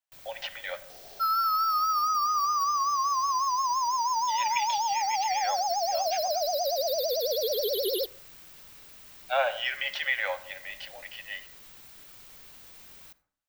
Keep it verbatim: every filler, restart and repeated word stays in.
on iki milyon. yirmi iki, yirmi iki milyon. Yanlış mı? Ha, yirmi iki milyon. yirmi iki, on iki değil.